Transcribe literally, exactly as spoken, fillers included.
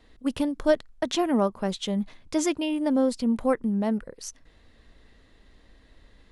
We can put a general question designating the most important members.